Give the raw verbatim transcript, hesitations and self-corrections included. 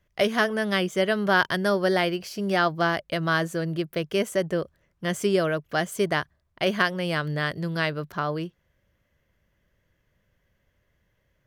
ꯑꯩꯍꯥꯛꯅ ꯉꯥꯏꯖꯔꯝꯕ ꯑꯅꯧꯕ ꯂꯥꯏꯔꯤꯛꯁꯤꯡ ꯌꯥꯎꯕ ꯑꯦꯃꯥꯖꯣꯟꯒꯤ ꯄꯦꯀꯦꯖ ꯑꯗꯨ ꯉꯁꯤ ꯌꯧꯔꯛꯄ ꯑꯁꯤꯗ ꯑꯩꯍꯥꯛꯅ ꯌꯥꯝꯅ ꯅꯨꯡꯉꯥꯏꯕ ꯐꯥꯎꯏ ꯫